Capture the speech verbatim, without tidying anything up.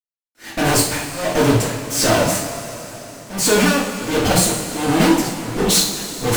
and has power over death itself. And so how the Apostle Paul wrote, of course, well,